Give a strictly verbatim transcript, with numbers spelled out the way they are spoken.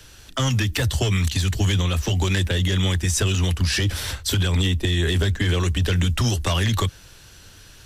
Un des quatre hommes qui se trouvaient dans la fourgonnette a également été sérieusement touché. Ce dernier était évacué vers l'hôpital de Tours par hélicoptère.